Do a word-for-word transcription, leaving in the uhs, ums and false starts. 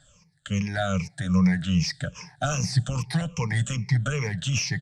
che l'arte non agisca, anzi purtroppo nei tempi brevi agisce